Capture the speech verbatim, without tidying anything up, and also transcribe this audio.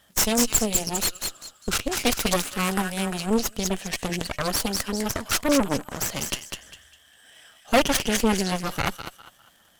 Beziehung zu Jesus und schließlich zu der Frage, wie ein gesundes Bibelverständnis aussehen kann, das auch Veränderung aushält. Heute schließen wir diese Woche ab